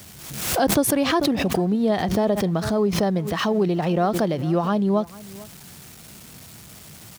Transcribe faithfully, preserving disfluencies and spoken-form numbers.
التصريحات الحكومية أثارت المخاوف من تحول العراق الذي يعاني وقت